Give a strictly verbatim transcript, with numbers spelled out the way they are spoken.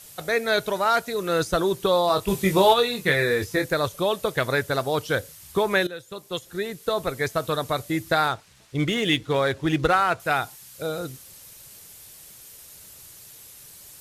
Ben trovati, un saluto a tutti voi che siete all'ascolto, che avrete la voce come il sottoscritto, perché è stata una partita in bilico, equilibrata, eh,